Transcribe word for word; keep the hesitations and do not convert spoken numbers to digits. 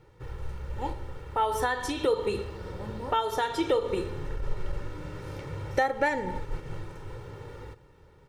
पावसाची टोपी. पावसाची टोपी. टर्बन.